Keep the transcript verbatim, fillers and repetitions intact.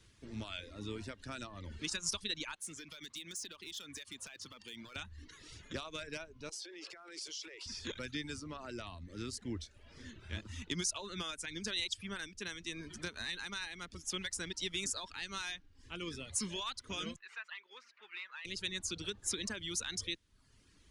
Mal, also ich habe keine Ahnung. Nicht, dass es doch wieder die Atzen sind, weil mit denen müsst ihr doch eh schon sehr viel Zeit zu verbringen, oder? Ja, aber da, das finde ich gar nicht so schlecht. Bei denen ist immer Alarm, also das ist gut. Ja. Ihr müsst auch immer mal sagen, nimmt mal den H P mal in der Mitte, damit ihr ein, einmal, einmal Position wechseln, damit ihr wenigstens auch einmal Hallo sagt. Zu Wort kommt. Hallo. Ist das ein großes Problem eigentlich, wenn ihr zu dritt zu Interviews antreten?